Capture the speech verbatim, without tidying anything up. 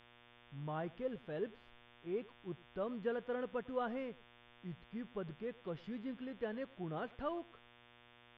Michael Phelps एक उत्तम जलतरणपटू आहे. इतकी पदके कशी जिंकली त्याने कुणास ठाऊक.